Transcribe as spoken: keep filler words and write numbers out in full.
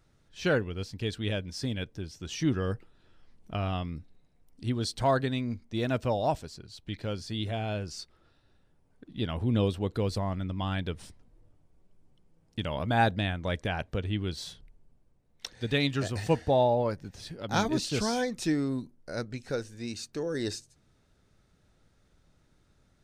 shared with us in case we hadn't seen it, is the shooter. Um, he was targeting the N F L offices because he has, you know, who knows what goes on in the mind of, you know, a madman like that. But he was the dangers of football. I, mean, I was just trying to, uh, because the story is